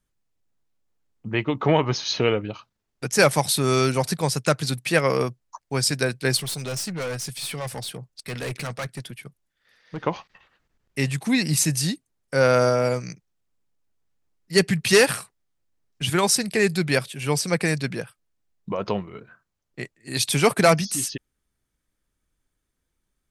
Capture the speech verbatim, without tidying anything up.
Mais co- comment elle peut se fissurer la bière? Bah, tu sais, à force, euh, genre, tu sais, quand ça tape les autres pierres euh, pour essayer d'aller d'aller sur le centre de la cible, elle s'est fissurée à force, tu vois. Parce qu'elle avec l'impact et tout, tu vois. D'accord. Et du coup, il, il s'est dit, euh, il n'y a plus de pierre, je vais lancer une canette de bière, tu vois. Je vais lancer ma canette de bière. Bah attends, mais... Et, et je te jure que Si, l'arbitre, si.